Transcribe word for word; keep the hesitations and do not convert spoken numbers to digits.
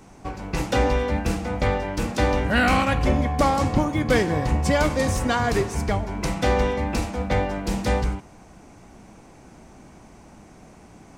Keep on boogie, baby, till this night is gone.